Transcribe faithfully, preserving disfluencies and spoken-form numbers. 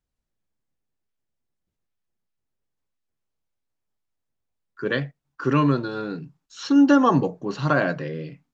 그래? 그러면은 순대만 먹고 살아야 돼.